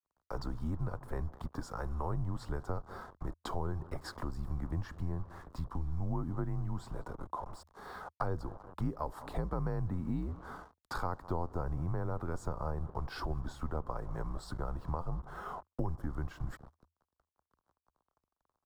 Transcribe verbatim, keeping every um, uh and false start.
Also jeden Advent gibt es einen neuen Newsletter mit tollen exklusiven Gewinnspielen, die du nur über den Newsletter bekommst. Also geh auf camperman punkt de, trag dort deine E-Mail-Adresse ein und schon bist du dabei. Mehr musst du gar nicht machen und wir wünschen viel